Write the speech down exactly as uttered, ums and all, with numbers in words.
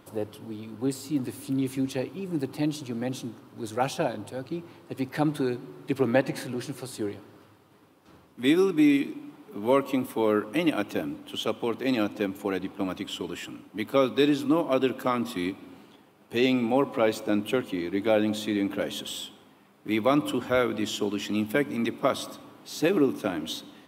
that we will see in the near future, even the tension you mentioned with Russia and Turkey, that we come to a diplomatic solution for Syria. We will be working for any attempt, to support any attempt for a diplomatic solution, because there is no other country paying more price than Turkey regarding Syrian crisis. We want to have this solution. In fact, in the past, several times,